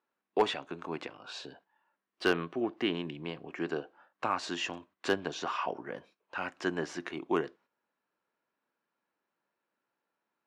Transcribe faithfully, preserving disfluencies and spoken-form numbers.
我想跟各位讲的是，整部电影里面，我觉得大师兄真的是好人，他真的是可以为了